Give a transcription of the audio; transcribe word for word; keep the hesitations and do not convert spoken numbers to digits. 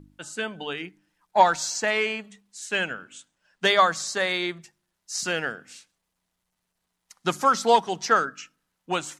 assembly are saved sinners. They are saved sinners. The first local church was